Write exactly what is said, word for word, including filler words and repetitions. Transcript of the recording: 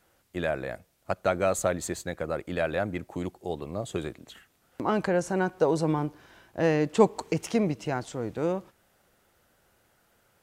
ilerleyen, hatta Galatasaray Lisesi'ne kadar ilerleyen bir kuyruk olduğundan söz edilir. Ankara Sanat da o zaman e, çok etkin bir tiyatroydu.